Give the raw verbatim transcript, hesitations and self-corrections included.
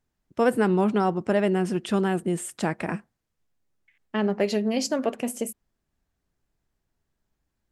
povedz nám možno, alebo preved nás, čo nás dnes čaká. Áno, takže v dnešnom podcaste